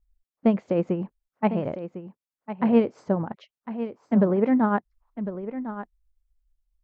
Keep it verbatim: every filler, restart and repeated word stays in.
Thanks, Stacy. I hate it. Stacy. I hate, I hate it. it so much. I hate it so And believe much. it or not, and believe it or not,